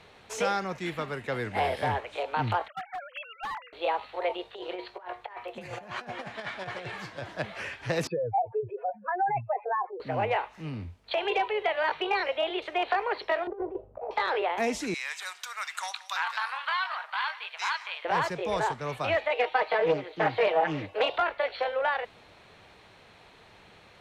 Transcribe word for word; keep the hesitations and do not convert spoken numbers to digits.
Sano tifa per capire bene. Esatto, che mi ha fatto a furia di tigri squartate che io eh, certo. eh, quindi, ma non è questa la cosa, mm. voglio. Mm. Cioè mi devo prendere la finale dei liste dei famosi per un turno di Italia. Eh, eh sì, c'è un turno di Coppa. Ma non va, Baldi, ti va, eh, se posso te lo faccio. Io sai che faccio all'I S stasera? Mm. Mi porto il cellulare.